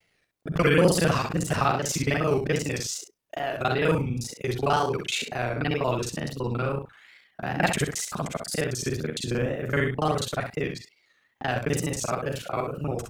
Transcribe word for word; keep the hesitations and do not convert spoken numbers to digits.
but it also happens to have a C D M O business uh, that it owns as well, which uh, many of our listeners will know. Uh, Metrics Contract Services, which is a, a very well-respected uh, business out of, out of North